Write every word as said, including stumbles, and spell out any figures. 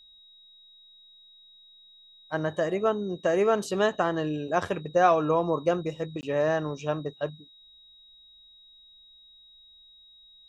انا تقريبا تقريبا سمعت عن الاخر بتاعه، اللي هو مرجان بيحب جيهان وجيهان بتحب.